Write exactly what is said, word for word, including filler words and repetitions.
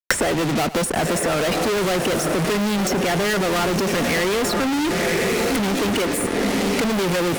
excited about this episode. I feel like it's the bringing together of a lot of different areas for me, and I think it's going to be really